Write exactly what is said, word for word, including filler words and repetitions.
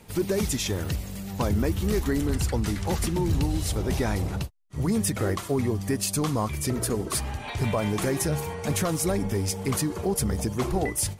for data sharing by making agreements on the optimal rules for the game. We integrate all your digital marketing tools, combine the data and translate these into automated reports